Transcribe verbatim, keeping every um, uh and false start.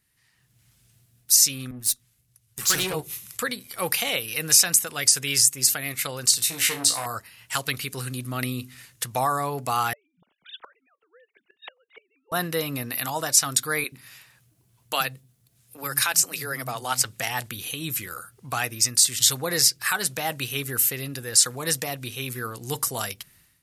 seems pretty pretty okay in the sense that like so these these financial institutions are helping people who need money to borrow by lending and, and all that sounds great, but we're constantly hearing about lots of bad behavior by these institutions. So what is how does bad behavior fit into this, or what does bad behavior look like